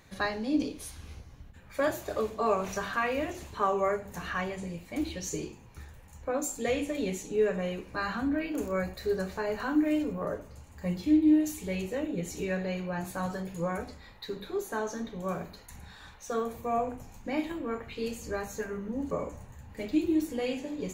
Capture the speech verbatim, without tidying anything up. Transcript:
five minutes. First of all, the higher the power, the higher the efficiency. Pulse laser is usually one hundred volt to the five hundred volt. Continuous laser is usually one thousand volt to two thousand volt. So for metal workpiece rust removal, continuous laser is